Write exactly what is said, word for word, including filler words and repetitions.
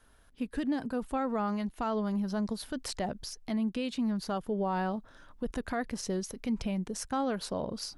He could not go far wrong in following his uncle's footsteps and engaging himself a while with the carcasses that contained the scholar souls.